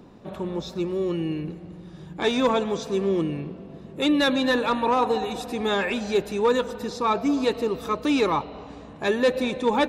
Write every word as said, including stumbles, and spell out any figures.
أنتم مسلمون. أيها المسلمون، إن من الأمراض الاجتماعية والاقتصادية الخطيرة التي تهدد